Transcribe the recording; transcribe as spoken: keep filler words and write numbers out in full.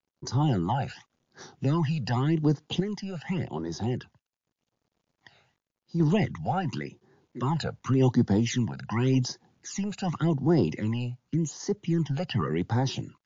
entire life, though he died with plenty of hair on his head. He read widely, but a preoccupation with grades seems to have outweighed any incipient literary passion.